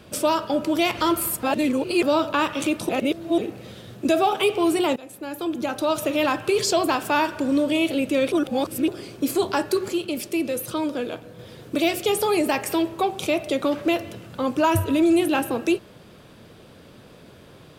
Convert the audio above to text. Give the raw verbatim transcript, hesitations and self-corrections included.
Toutefois, on pourrait anticiper de l'eau et avoir à rétrograder. Devoir imposer la vaccination obligatoire serait la pire chose à faire pour nourrir les théories. Il faut à tout prix éviter de se rendre là. Bref, quelles sont les actions concrètes que compte mettre en place le ministre de la Santé